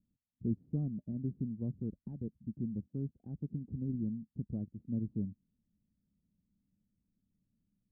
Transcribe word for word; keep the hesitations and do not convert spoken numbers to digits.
His son, Anderson Rufford Abbott, became the first African-Canadian to practice medicine.